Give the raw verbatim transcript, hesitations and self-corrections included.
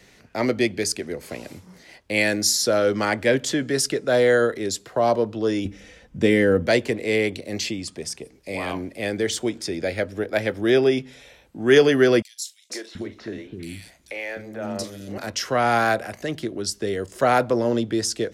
I'm a big Biscuitville fan. And so my go-to biscuit there is probably their bacon, egg, and cheese biscuit, and wow. and their sweet tea. They have they have really, really, really good sweet, good sweet tea. And um, I tried, I think it was their fried bologna biscuit